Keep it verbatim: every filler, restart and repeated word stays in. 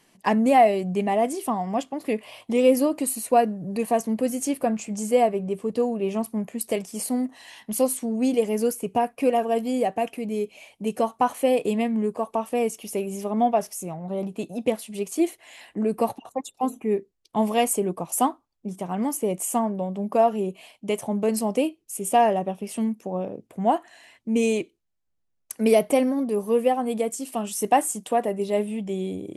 amener à euh, des maladies. Enfin, moi, je pense que les réseaux, que ce soit de façon positive, comme tu le disais, avec des photos où les gens se montrent plus tels qu'ils sont, dans le sens où oui, les réseaux, c'est pas que la vraie vie, il n'y a pas que des, des corps parfaits, et même le corps parfait, est-ce que ça existe vraiment? Parce que c'est en réalité hyper subjectif. Le corps parfait, je pense que en vrai, c'est le corps sain. Littéralement, c'est être sain dans ton corps et d'être en bonne santé. C'est ça la perfection pour, euh, pour moi. Mais mais il y a tellement de revers négatifs. Enfin, je sais pas si toi, t'as déjà vu des,